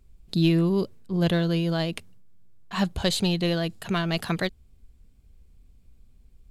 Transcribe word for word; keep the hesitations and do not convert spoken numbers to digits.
You literally like have pushed me to like come out of my comfort